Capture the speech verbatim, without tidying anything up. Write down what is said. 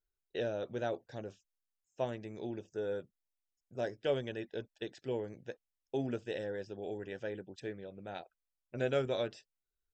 uh, without kind of finding all of the like going and uh, exploring the, all of the areas that were already available to me on the map. And I know that I'd